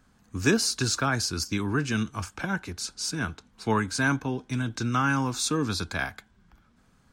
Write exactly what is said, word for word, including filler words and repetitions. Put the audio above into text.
This disguises the origin of packets sent, for example in a denial of service attack.